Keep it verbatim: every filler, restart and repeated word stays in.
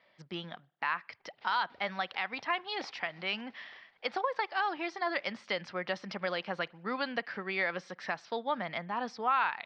being backed up. And like every time he is trending, it's always like, oh, here's another instance where Justin Timberlake has like ruined the career of a successful woman, and that is why